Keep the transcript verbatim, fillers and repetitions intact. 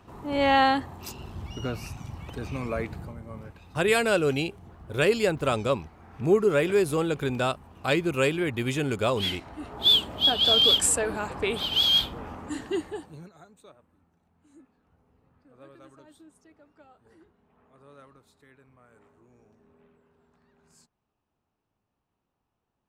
Yeah. Because there's no light coming on it. హర్యానాలోని rail యంత్రాంగం మూడు రైల్వే జోన్ల క్రింద ఐదు రైల్వే డివిజన్లుగా ఉంది. That dog looks so happy. Even I'm so happy. Otherwise I would have stick I've got. Otherwise I would have stayed in my room.